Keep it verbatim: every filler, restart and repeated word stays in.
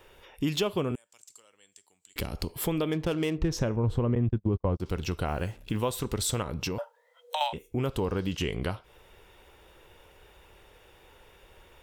Il gioco non è particolarmente complicato, fondamentalmente servono solamente due cose per giocare, il vostro personaggio e una torre di Jenga.